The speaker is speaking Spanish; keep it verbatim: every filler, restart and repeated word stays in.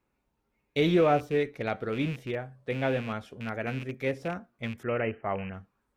Ello hace que la provincia tenga además una gran riqueza en flora y fauna.